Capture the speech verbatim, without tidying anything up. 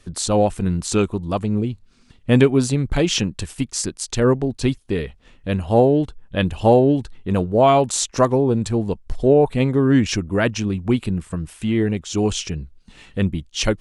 had so often encircled lovingly, and it was impatient to fix its terrible teeth there, and hold and hold in a wild struggle until the poor kangaroo should gradually weaken from fear and exhaustion, and be choked